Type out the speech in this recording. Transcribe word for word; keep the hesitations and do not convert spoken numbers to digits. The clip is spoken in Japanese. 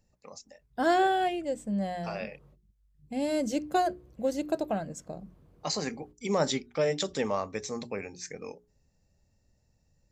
ってますね。ああ、いいですね。はい。えー、実家、ご実家とかなんですか？あ、そうですね。ご今、実家に、ちょっと今、別のとこいるんですけど、